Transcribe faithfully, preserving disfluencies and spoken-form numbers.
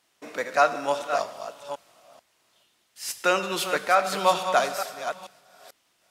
pecado mortal. Estando nos pecados mortais,